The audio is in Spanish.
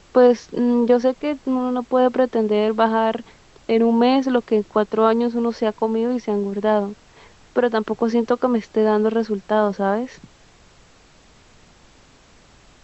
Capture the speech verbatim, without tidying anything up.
Pues mm, yo sé que uno no puede pretender bajar en un mes lo que en cuatro años uno se ha comido y se ha engordado, pero tampoco siento que me esté dando resultados, ¿sabes?